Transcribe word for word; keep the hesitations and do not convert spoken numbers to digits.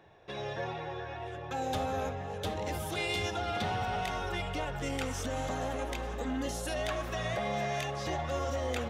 If we've only got this love, a misadventure, oh then